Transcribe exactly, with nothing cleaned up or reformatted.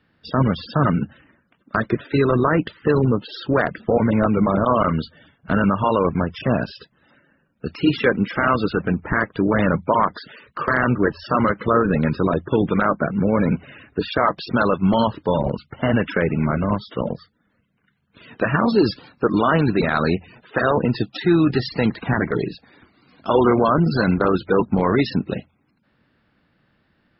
Summer sun. I could feel a light film of sweat forming under my arms and in the hollow of my chest. The T-shirt and trousers had been packed away in a box, crammed with summer clothing until I pulled them out that morning, the sharp smell of mothballs penetrating my nostrils. The houses that lined the alley fell into two distinct categories, older ones and those built more recently.